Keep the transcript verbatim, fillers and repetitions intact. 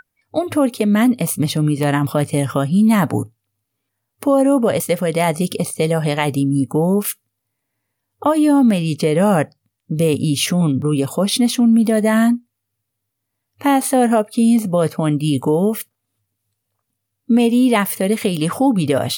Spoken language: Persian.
اونطور که من اسمشو میذارم خاطرخواهی نبود. پوآرو با استفاده از یک اصطلاح قدیمی گفت: آیا مری جرارد به ایشون روی خوش نشون میدادن؟ پس سار هاپکینز با تندی گفت: مری رفتار خیلی خوبی داشت.